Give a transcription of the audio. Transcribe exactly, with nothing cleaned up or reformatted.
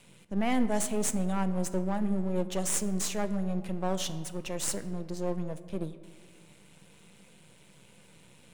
The man thus hastening on was the one whom we have just seen struggling in convulsions, which are certainly deserving of pity.